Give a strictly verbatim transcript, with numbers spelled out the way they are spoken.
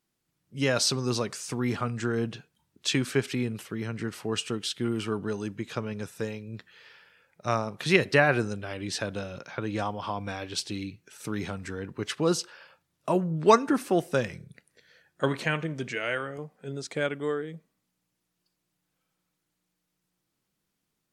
yeah, some of those like three hundred, two fifty and three hundred four-stroke scooters were really becoming a thing. Um, cause yeah, Dad in the nineties had a, had a Yamaha Majesty three hundred, which was a wonderful thing. Are we counting the gyro in this category?